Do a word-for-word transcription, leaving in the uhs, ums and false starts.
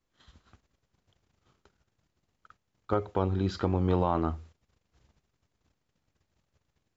как по английскому милана